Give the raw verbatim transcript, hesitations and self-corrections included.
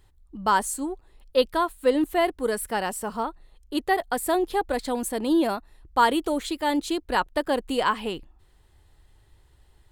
बासू एका फिल्मफेअर पुरस्कारासह इतर असंख्य प्रशंसनीय पारितोषिकांची प्राप्तकर्ती आहे.